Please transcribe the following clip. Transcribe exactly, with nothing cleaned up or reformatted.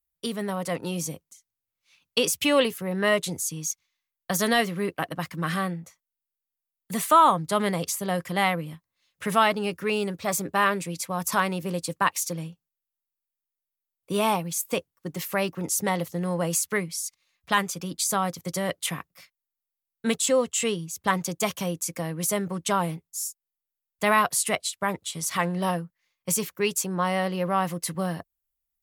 even though I don't use it. It's purely for emergencies, as I know the route like the back of my hand. The farm dominates the local area, providing a green and pleasant boundary to our tiny village of Baxterley. The air is thick with the fragrant smell of the Norway spruce, planted each side of the dirt track. Mature trees planted decades ago resemble giants. Their outstretched branches hang low, as if greeting my early arrival to work.